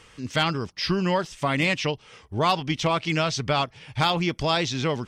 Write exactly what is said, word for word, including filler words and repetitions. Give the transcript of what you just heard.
and founder of True North Financial. Rob will be talking to us about how he applies his over